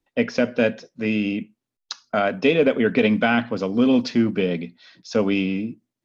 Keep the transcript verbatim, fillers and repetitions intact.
except that the uh, data that we were getting back was a little too big. So we